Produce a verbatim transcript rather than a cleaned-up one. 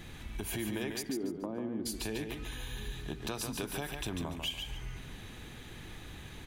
If he makes a buying mistake, it doesn't affect him much.